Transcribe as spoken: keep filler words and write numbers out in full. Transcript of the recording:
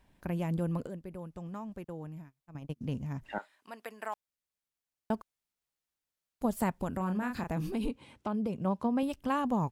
จักรยานยนต์บังเอิญไปโดนตรงน่องไปโดนค่ะสมัยเด็กๆค่ะมันเป็นรอยแล้วปวดแสบปวดร้อนมากค่ะแต่ไม่ตอนเด็กเนาะก็ไม่กล้าบอก